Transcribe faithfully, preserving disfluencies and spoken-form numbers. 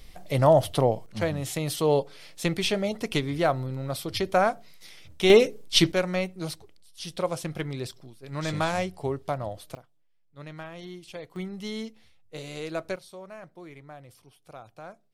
è nostro, cioè mm-hmm. nel senso semplicemente che viviamo in una società che ci permette, ci trova sempre mille scuse, non sì, è mai sì. colpa nostra, non è mai, cioè quindi eh, la persona poi rimane frustrata